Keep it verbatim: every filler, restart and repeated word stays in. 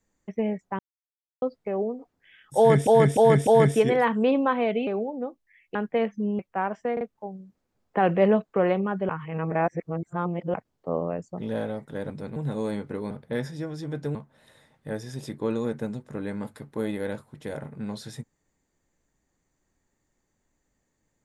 veces están más que uno, o, o, o, o tienen Sí. las mismas heridas que uno, y antes de conectarse con tal vez los problemas de la enamorarse, no saben mezclar todo eso. Claro, claro, Antonio. Una duda y me pregunto. A veces yo siempre tengo, a veces el psicólogo de tantos problemas que puede llegar a escuchar, no sé si